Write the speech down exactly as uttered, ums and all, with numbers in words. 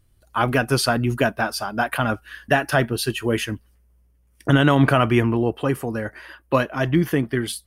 I've got this side, you've got that side, that kind of, that type of situation. And I know I'm kind of being a little playful there, but I do think there's